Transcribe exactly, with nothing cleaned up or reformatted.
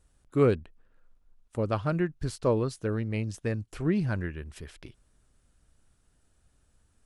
Good. For the hundred pistolas there remains then three hundred and fifty.